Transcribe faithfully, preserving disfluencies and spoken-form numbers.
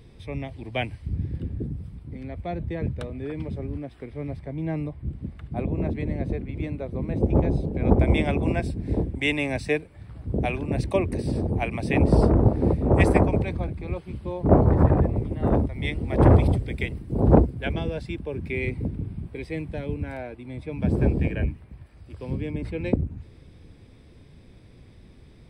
zona urbana. En la parte alta, donde vemos algunas personas caminando, algunas vienen a ser viviendas domésticas, pero también algunas vienen a ser algunas colcas, almacenes. Este complejo arqueológico es el denominado también Machu Picchu pequeño, llamado así porque presenta una dimensión bastante grande. Y como bien mencioné,